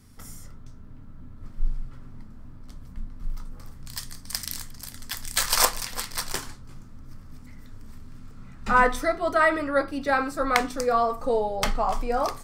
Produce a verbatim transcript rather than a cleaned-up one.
Uh, triple diamond rookie gems for Montreal of Cole Caulfield.